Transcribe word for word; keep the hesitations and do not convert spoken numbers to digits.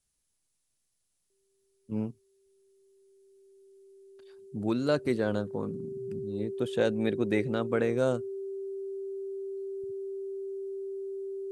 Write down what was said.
हम्म, बुल्ला के जाना कौन? ये तो शायद मेरे को देखना पड़ेगा।